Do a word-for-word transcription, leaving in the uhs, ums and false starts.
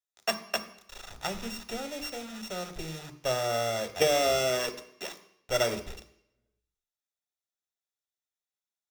I just gotta say something, but, but, but I